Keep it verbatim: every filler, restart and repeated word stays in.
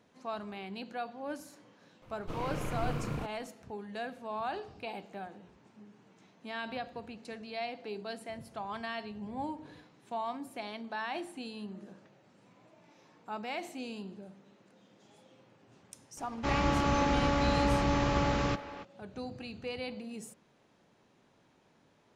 For many purpose, purpose such as folder for cattle. यहाँ भी आपको पिक्चर दिया है. Pebbles and stone are removed from sand by seeing. अब है seeing. Sometimes we make this to prepare a dish.